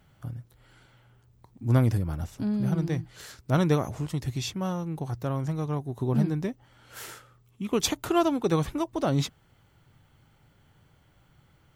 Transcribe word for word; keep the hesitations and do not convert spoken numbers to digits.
하는 문항이 되게 많았어. 음. 근데 하는데 나는 내가 우울증이 되게 심한 것 같다라는 생각을 하고 그걸 음. 했는데 이걸 체크를 하다 보니까 내가 생각보다 안 심.